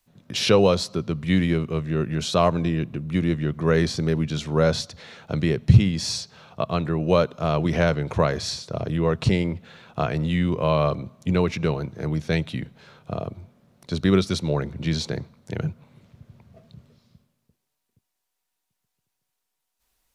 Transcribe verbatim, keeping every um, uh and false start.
show us the, the beauty of, of your, your sovereignty, the beauty of your grace, and may we just rest and be at peace uh, under what uh, we have in Christ. Uh, you are King, uh, and you, um, you know what you're doing, and we thank you. Um, just be with us this morning. In Jesus' name, amen.